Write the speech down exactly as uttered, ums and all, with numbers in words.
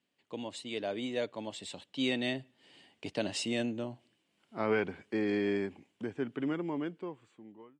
¿Cómo sigue la vida? ¿Cómo se sostiene? ¿Qué están haciendo? A ver, eh, desde el primer momento fue un gol.